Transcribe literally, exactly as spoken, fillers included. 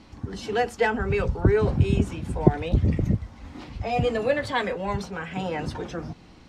She lets down her milk real easy for me. And in the wintertime, it warms my hands, which are